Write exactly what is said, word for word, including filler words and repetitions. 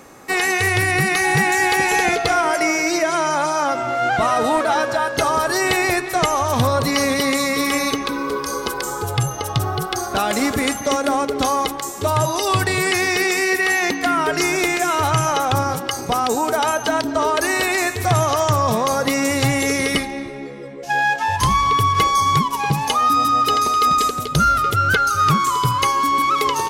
काड़िया बाहुड़ा जातरी तोहरी ताड़ी भीतर दौड़ी रे काड़िया बाहुड़ा जातरी तोहरी